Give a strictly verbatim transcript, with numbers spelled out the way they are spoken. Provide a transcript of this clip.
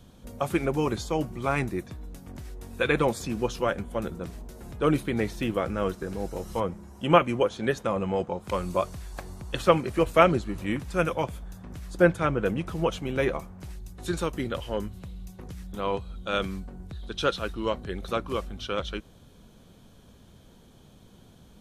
I think the world is so blinded that they don't see what's right in front of them. The only thing they see right now is their mobile phone. You might be watching this now on a mobile phone, but if some, if your family's with you, turn it off. Spend time with them. You can watch me later. Since I've been at home, you know, um, the church I grew up in, because I grew up in church. I